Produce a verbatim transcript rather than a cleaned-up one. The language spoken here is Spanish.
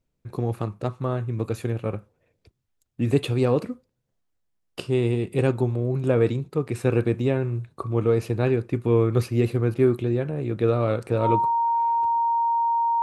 como fantasmas, invocaciones raras. Y de hecho había otro que era como un laberinto que se repetían como los escenarios, tipo no seguía geometría euclidiana y yo quedaba, quedaba loco.